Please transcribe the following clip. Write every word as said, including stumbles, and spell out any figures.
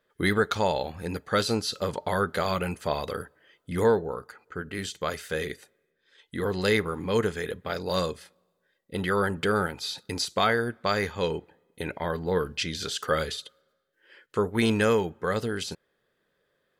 We recall, in the presence of our God and Father, your work produced by faith, your labor motivated by love, and your endurance inspired by hope in our Lord Jesus Christ. For we know, brothers